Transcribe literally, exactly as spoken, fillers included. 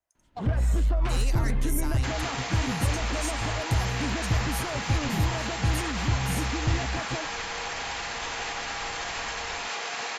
They are designed to